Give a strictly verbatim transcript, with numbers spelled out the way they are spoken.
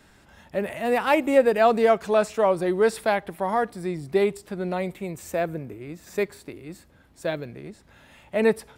And, and the idea that L D L cholesterol is a risk factor for heart disease dates to the nineteen seventies, sixties, seventies. And it's